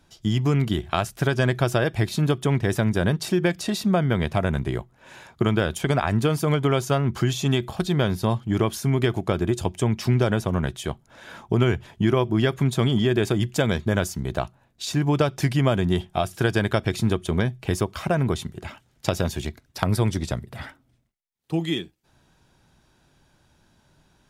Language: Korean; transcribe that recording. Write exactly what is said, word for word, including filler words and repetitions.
이 분기 아스트라제네카사의 백신 접종 대상자는 칠백칠십만 명에 달하는데요. 그런데 최근 안전성을 둘러싼 불신이 커지면서 유럽 스무 개 국가들이 접종 중단을 선언했죠. 오늘 유럽의약품청이 이에 대해서 입장을 내놨습니다. 실보다 득이 많으니 아스트라제네카 백신 접종을 계속하라는 것입니다. 자세한 소식 장성주 기자입니다. 독일